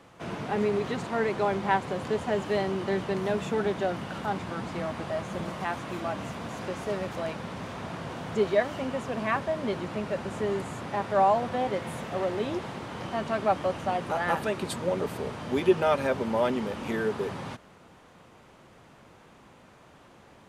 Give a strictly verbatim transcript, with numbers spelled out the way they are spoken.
I mean, we just heard it going past us. This has been, there's been no shortage of controversy over this in the past few months specifically. Did you ever think this would happen? Did you think that this is, after all of it, it's a relief? Kind of talk about both sides of that. I think it's wonderful. We did not have a monument here that